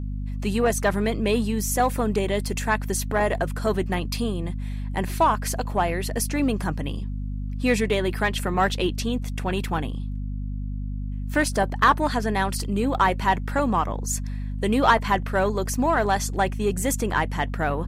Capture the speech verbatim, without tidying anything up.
The U S government may use cell phone data to track the spread of COVID nineteen, and Fox acquires a streaming company. Here's your Daily Crunch for March eighteenth, twenty twenty. First up, Apple has announced new iPad Pro models. The new iPad Pro looks more or less like the existing iPad Pro,